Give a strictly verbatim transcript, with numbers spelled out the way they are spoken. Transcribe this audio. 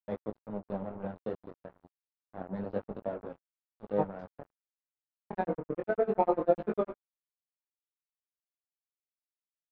এক্সপোজের মধ্যে আমার ব্রাঞ্চে লিখবেন আর ম্যানেজার করতে পারবেন এটাই আমার আছে এটা যদি ভালো বুঝতে পারেন